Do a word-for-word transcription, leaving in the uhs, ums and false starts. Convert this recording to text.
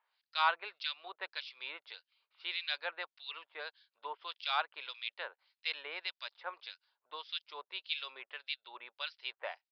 कारगिल जम्मू ते कश्मीर च श्रीनगर दे पूर्व च दो सौ चार किलोमीटर ते लेह दे पच्छम च दो सौ चौत्ती किलोमीटर दी दूरी पर स्थित ऐ।